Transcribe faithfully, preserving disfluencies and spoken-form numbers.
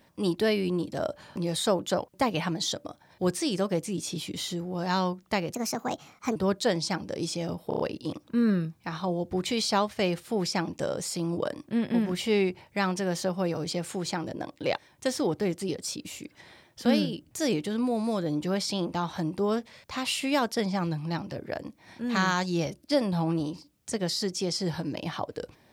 你对于你的你的受众带给他们什么。我自己都给自己期许是我要带给这个社会很多正向的一些回应，嗯，然后我不去消费负向的新闻，嗯嗯，我不去让这个社会有一些负向的能量，这是我对自己的期许。所以这也就是默默的你就会吸引到很多他需要正向能量的人，嗯，他也认同你这个世界是很美好的。